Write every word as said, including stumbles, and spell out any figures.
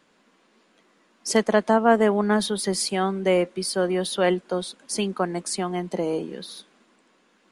Se trataba de una sucesión de episodios sueltos, sin conexión entre ellos.